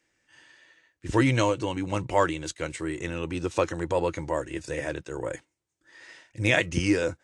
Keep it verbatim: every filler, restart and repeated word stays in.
Before you know it, there'll be one party in this country, and it'll be the fucking Republican Party if they had it their way. And the idea